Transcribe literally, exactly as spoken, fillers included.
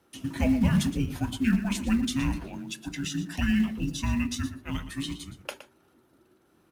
Convertible vacuum was one turbine producing clean alternative electricity.